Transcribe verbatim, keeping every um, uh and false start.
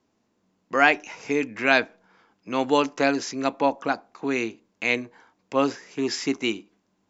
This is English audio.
Bright Hill Drive Novotel Singapore Clarke Quay and Pearl's Hill City